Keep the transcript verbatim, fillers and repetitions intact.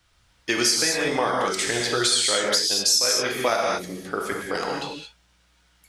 It was faintly marked with transverse stripes and slightly flattened from perfect round.